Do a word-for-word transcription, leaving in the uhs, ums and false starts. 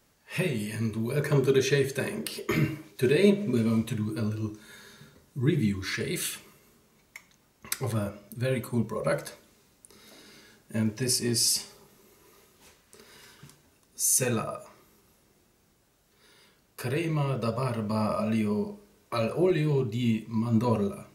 Hey, and welcome to the shave tank. Today we're going to do a little review shave of a very cool product, and this is Sella Crema da Barba al Olio di Mandorla.